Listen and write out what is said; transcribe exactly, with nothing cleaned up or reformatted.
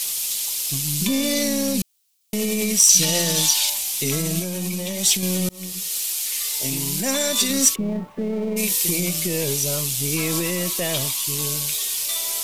Million faces in the next room, and I just can't take it 'cause I'm here without you.